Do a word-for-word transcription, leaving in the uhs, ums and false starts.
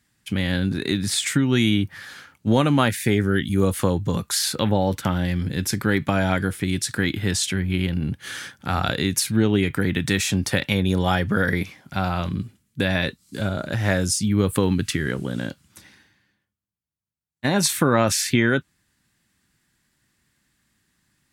man. It's truly one of my favorite U F O books of all time. It's a great biography. It's a great history, and uh, it's really a great addition to any library um, that uh, has U F O material in it. As for us here,